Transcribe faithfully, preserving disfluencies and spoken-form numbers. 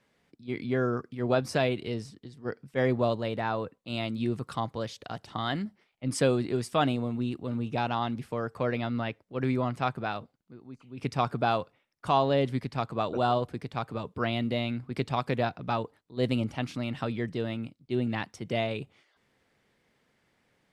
your your your website is is very well laid out, and you've accomplished a ton. And so it was funny when we when we got on before recording, I'm like, what do you want to talk about? We we, we could talk about college, we could talk about wealth, we could talk about branding, we could talk about living intentionally and how you're doing doing that today.